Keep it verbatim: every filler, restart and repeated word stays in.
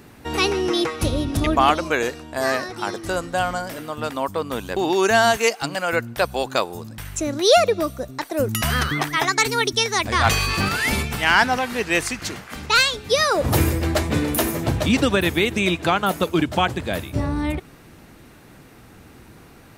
പാടുമ്പോൾ അടുത്തത് എന്താണ് എന്നുള്ള നോട്ടൊന്നുമില്ല, ഊരാകെ അങ്ങനെ ഒരൊറ്റ പോക്കാ പോകുന്നത്. ചെറിയൊരു പോക്ക് അത്രേ ഉള്ളൂ. കള്ളം പറഞ്ഞു പഠിക്കരുത് കേട്ടോ. ഞാനതങ്ങ് രസിച്ചു. ഇതുവരെ വേദിയിൽ കാണാത്ത ഒരു പാട്ടുകാരി.